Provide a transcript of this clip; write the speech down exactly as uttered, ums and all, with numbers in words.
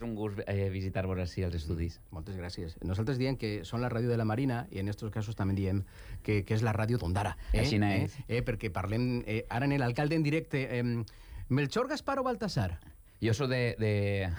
un gust eh, visitar-vos així als estudis. Moltes gràcies. Nosaltres diem que són la ràdio de la Marina i en aquests casos també diem que, que és la ràdio d'Ondara. Eh? Així n'és. Eh? Eh? Perquè parlem eh, ara en l'alcalde en directe. Eh, Melchor, Gaspar o Baltasar? Jo soc de, de,